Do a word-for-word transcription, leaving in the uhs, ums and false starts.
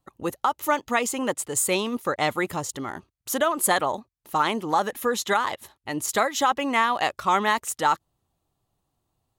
with upfront pricing that's the same for every customer. So don't settle. Find love at first drive and start shopping now at CarMax dot com.